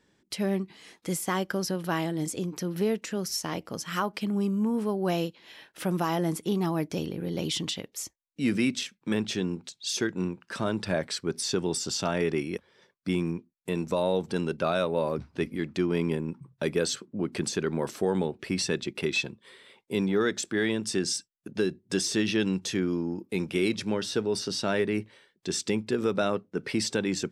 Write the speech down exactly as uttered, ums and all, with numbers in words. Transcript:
turn the cycles of violence into virtuous cycles? How can we move away from violence in our daily relationships? You've each mentioned certain contacts with civil society, being involved in the dialogue that you're doing in, I guess, would consider more formal peace education. In your experience, is the decision to engage more civil society distinctive about the peace studies